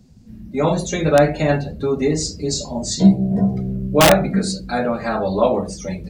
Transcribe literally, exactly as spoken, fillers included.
The only string that I can't do this is on C. Why? Because I don't have a lower string.